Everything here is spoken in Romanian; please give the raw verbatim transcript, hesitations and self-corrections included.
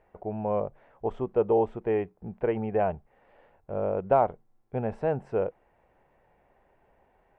acum o sută, două sute, trei mii de ani. Dar, în esență,